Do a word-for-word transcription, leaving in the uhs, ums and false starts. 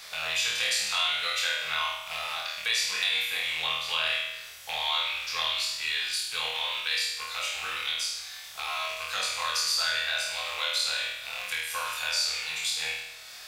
Uh, you should take some time and go check them out. Uh, basically anything you want to play on drums is built on the basic percussion rudiments. Uh, Percussive Art Society has them on their website. Uh, Vic Firth has some interesting